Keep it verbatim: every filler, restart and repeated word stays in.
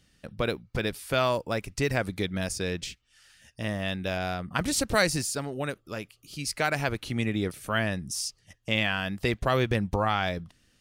but it but it felt like it did have a good message. And um, I'm just surprised as someone one of, like he's got to have a community of friends, and they've probably been bribed